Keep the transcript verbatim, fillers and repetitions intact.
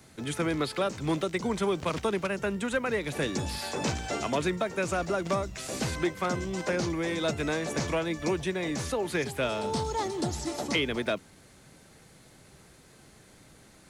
Justament mesclat, muntat i concebut per Toni Peret en Josep Maria Castells. Amb els impactes de Black Box, Big Fan, Taylor Way, Latin Ice, Tectronic, Rugina i Soul Sister. Inevitable.